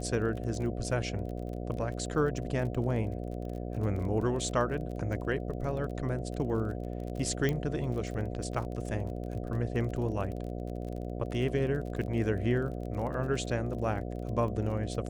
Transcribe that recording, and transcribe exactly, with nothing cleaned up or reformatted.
considered his new possession, the black's courage began to wane, and when the motor was started and the great propeller commenced to whir, he screamed to the Englishman to stop the thing and permit him to alight. But the aviator could neither hear nor understand the black above the noise of